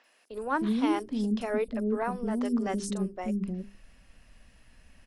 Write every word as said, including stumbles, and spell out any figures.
In one hand he carried a brown leather Gladstone bag.